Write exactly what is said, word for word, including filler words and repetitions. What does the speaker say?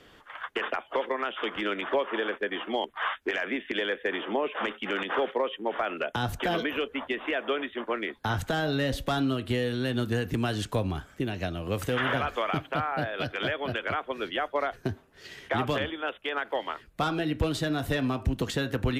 και ταυτόχρονα στον κοινωνικό φιλελευθερισμό. Δηλαδή φιλελευθερισμός με κοινωνικό πρόσημο πάντα. Αυτά... Και νομίζω ότι και εσύ, Αντώνη, συμφωνείς. Αυτά λες πάνω και λένε ότι θα ετοιμάζεις κόμμα. Τι να κάνω εγώ, φταίω μετά. Καλά τώρα, αυτά λέγονται, γράφονται διάφορα. Κάθε λοιπόν, Έλληνας και ένα κόμμα. Πάμε λοιπόν σε ένα θέμα που το ξέρετε πολύ